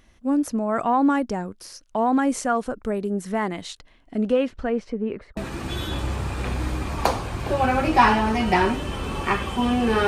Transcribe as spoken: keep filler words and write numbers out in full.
Once more all my doubts, all my self-upbraidings vanished and gave place to the excuse. So motamoti কাজ আমাদের done. এখন